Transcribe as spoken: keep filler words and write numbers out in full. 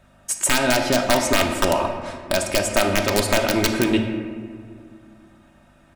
zahlreiche Ausnahmen vor. Erst gestern hatte Russland angekündigt,